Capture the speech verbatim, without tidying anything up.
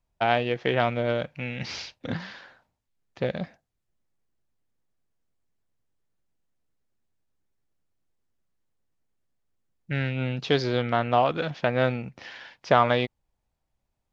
哎，也非常的嗯，对，嗯嗯，确实蛮老的，反正讲了一。